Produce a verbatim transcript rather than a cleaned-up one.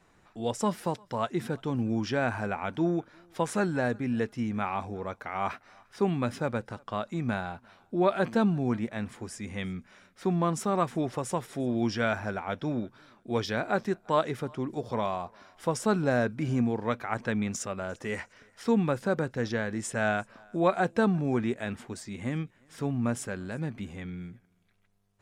وصفت طائفة وجاه العدو فصلى بالتي معه ركعة ثم ثبت قائما وأتموا لأنفسهم ثم انصرفوا فصفوا وجاه العدو. وجاءت الطائفة الأخرى فصلى بهم الركعة من صلاته ثم ثبت جالسا وأتموا لأنفسهم ثم سلم بهم.